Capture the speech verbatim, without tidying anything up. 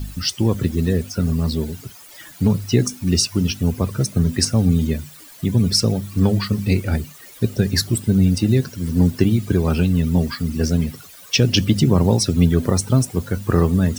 что определяет цену на золото. Но текст для сегодняшнего подкаста написал не я. Его написала Notion эй ай. Это искусственный интеллект внутри приложения Notion для заметок. чат джи пи ти ворвался в медиапространство как прорывная